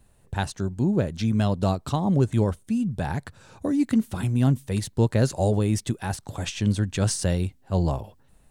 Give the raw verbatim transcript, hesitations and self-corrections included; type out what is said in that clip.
pastorboo at gmail dot com with your feedback, or you can find me on Facebook as always to ask questions or just say hello.